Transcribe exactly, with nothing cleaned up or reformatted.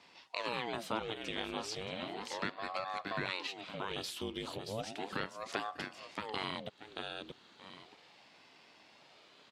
É da mesma forma que tivemos mais, mais tudo e robusto.